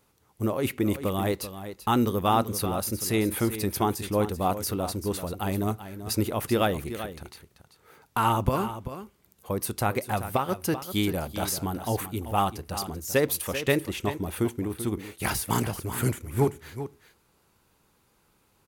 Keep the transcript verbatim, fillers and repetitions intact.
Und euch bin ich bereit, andere warten zu lassen, zehn, fünfzehn, zwanzig Leute warten zu lassen, bloß weil einer es nicht auf die Reihe gekriegt hat. Aber heutzutage erwartet jeder, dass man auf ihn wartet, dass man selbstverständlich noch mal fünf Minuten zugibt. Ja, es waren doch nur fünf Minuten.